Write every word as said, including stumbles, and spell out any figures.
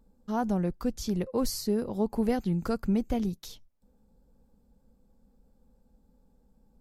dans le cotyle osseux recouvert d'une coque métallique.